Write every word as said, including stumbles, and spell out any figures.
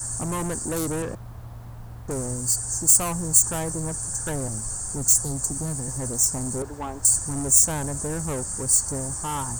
A moment later, she saw him striding up the trail, which they together had ascended once when the sun of their hope was still high.